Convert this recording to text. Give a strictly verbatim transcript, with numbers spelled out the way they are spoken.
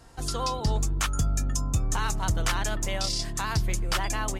So I popped a lot of pills. I freak you like I will.